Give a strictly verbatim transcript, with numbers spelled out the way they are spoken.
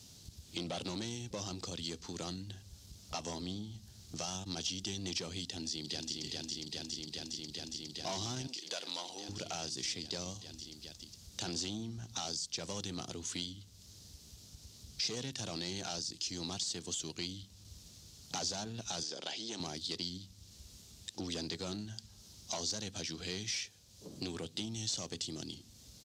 این برنامه با همکاری پوران، قوامی و مجید نجاهی تنظیم گردید. آهنگ در ماهور از شیدا، تنظیم از جواد معروفی، شعر ترانه از کیومرث وثوقی، غزل از رهی معیری، گویندگان آذر پژوهش، نورالدین ثابتیمانی.